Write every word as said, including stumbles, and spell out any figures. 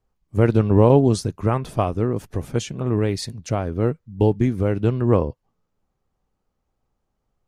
Verdon Roe was the grandfather of professional racing driver Bobby Verdon Roe.